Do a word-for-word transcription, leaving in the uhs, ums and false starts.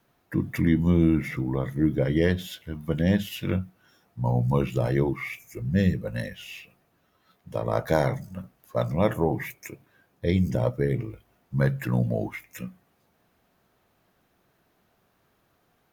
toutes les mesures la rue Gaillès venèsent, m'homes d'aiost me venès. Da la carn fan l'arrost e in da pel metten o most.